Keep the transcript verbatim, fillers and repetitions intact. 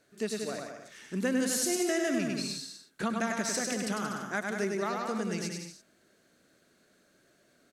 this way. And then the same enemies come back a second time after they rout them and they